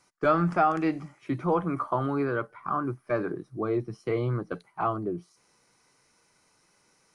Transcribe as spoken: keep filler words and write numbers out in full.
Dumbfounded, she told him calmly that a pound of feathers weighs the same as a pound of